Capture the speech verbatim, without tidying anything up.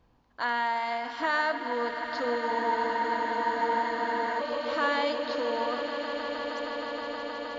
I have to hide to